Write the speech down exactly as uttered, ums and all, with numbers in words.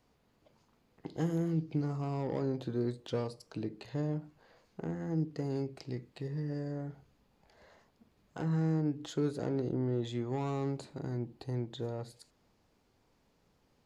And now all you need to do is just click here and then click here and choose any image you want, and then just